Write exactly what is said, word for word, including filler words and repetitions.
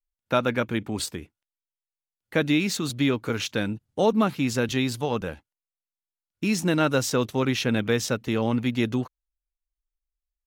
tada ga pripusti. Kad je Isus bio kršten, odmah izađe iz vode. Iznenada se otvoriše nebesati, on vidje duh